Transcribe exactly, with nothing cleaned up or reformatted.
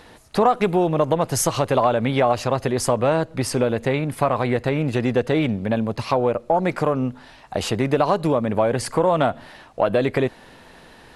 تراقب منظمة الصحة العالمية عشرات الإصابات بسلالتين فرعيتين جديدتين من المتحور أوميكرون الشديد العدوى من فيروس كورونا، وذلك